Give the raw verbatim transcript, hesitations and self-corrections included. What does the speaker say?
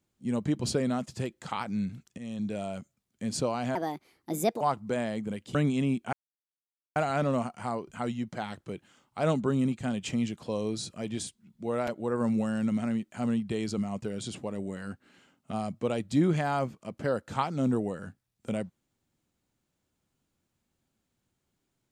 you know, people say not to take cotton, and uh, and so I have, have a, a Ziploc bag that I can't bring any. I, I don't know how, how you pack, but I don't bring any kind of change of clothes. I just what I, whatever I'm wearing, no matter how many days I'm out there, it's just what I wear. Uh, but I do have a pair of cotton underwear that I